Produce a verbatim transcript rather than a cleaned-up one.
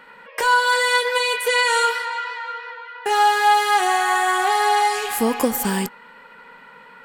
Vocal Fight.